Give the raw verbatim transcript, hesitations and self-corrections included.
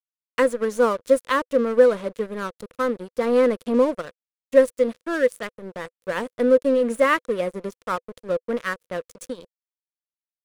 As a result, just after Marilla had driven off to Carmody, Diana came over, dressed in her second-best dress and looking exactly as it is proper to look when asked out to tea.